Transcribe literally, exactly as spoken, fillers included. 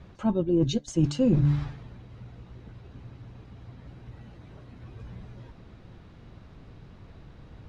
Probably a gypsy too.